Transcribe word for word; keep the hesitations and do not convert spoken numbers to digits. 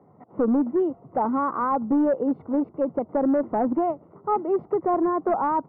सुमित जी, कहाँ आप भी ये इश्क विश्क के चक्कर में फंस गए। अब इश्क करना तो आप